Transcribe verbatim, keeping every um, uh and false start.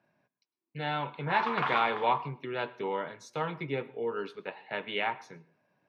Now, imagine a guy walking through that door and starting to give orders with a heavy accent.